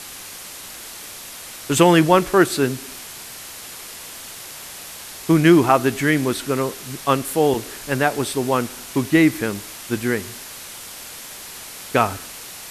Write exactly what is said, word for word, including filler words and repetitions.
There's only one person who knew how the dream was going to unfold, and that was the one who gave him the dream, God.